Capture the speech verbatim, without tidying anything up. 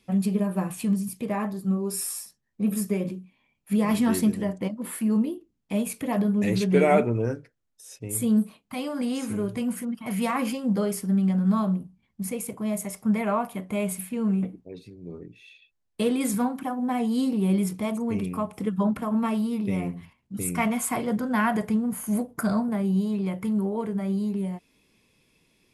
de gravar filmes inspirados nos livros dele. Viagem ao dele, Centro da né? Terra, o filme é inspirado no É livro dele. inspirado, né? Sim, Sim, tem um livro, sim. tem um filme que é Viagem dois, se eu não me engano o nome. Não sei se você conhece, acho que com The Rock até esse filme. Imagem dois. Eles vão para uma ilha, eles pegam um Sim, helicóptero e vão para uma ilha. sim, Eles caem sim. nessa ilha do nada, tem um vulcão na ilha, tem ouro na ilha.